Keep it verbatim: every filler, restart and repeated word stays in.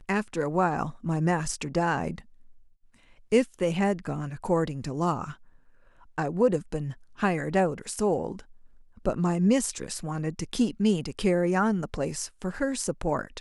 After a while, my master died. If they had gone according to law, I would have been hired out or sold, but my mistress wanted to keep me to carry on the place for her support.